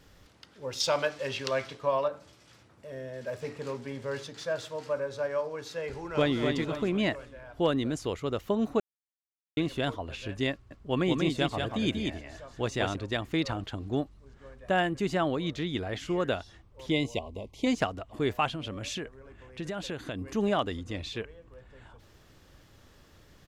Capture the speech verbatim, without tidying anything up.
or summit, as you like to call it. And I think it'll be very successful. But as I always say, who knows? 关于这个会面，或你们所说的峰会，已经选好了时间，我们已经选好了地点。我想这将非常成功。但就像我一直以来说的，天晓得，天晓得会发生什么事，这将是很重要的一件事。